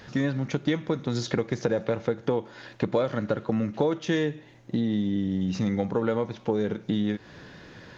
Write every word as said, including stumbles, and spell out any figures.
Tienes mucho tiempo, entonces creo que estaría perfecto que puedas rentar como un coche y sin ningún problema pues poder ir